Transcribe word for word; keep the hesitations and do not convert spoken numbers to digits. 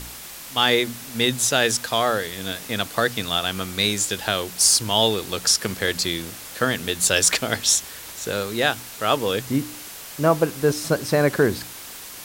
my mid-sized car in a in a parking lot, I'm amazed at how small it looks compared to current mid-sized cars. So yeah, probably. You, no, but this Santa Cruz,